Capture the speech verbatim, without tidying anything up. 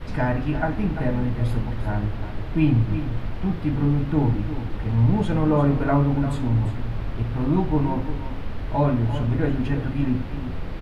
scarichi all'interno di questo portale. Quindi tutti i produttori che non usano l'olio per l'autoconsumo e producono olio superiore a duecento chili